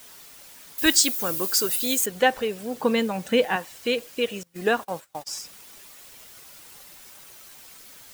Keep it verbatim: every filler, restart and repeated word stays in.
Petit point box-office, d'après vous, combien d'entrées a fait Ferris Bueller en France?